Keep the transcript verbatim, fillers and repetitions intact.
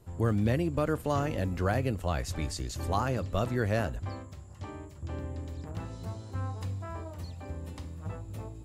where many butterfly and dragonfly species fly above your head.